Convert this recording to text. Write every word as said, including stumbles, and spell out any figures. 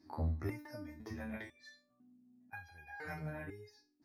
completamente la nariz. Al relajar la nariz,